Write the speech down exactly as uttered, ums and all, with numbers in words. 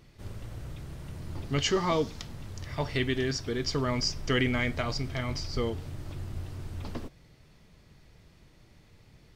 I'm not sure how how heavy it is, but it's around thirty-nine thousand pounds. So